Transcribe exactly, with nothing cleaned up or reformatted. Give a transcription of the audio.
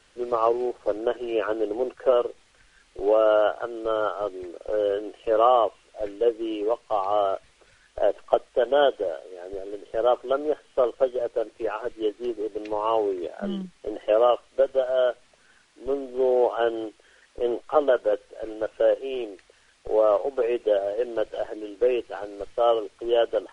بالمعروف والنهي عن المنكر، وأن الانحراف الذي وقع قد تمادى، يعني الانحراف لم يحصل فجأة في عهد يزيد بن معاوية، الانحراف بدأ منذ أن انقلبت المفاهيم وأبعد أئمة أهل البيت عن مسار القيادة